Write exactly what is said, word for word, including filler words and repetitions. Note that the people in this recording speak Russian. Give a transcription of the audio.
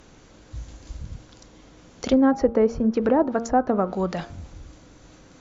тринадцатое сентября двадцатого года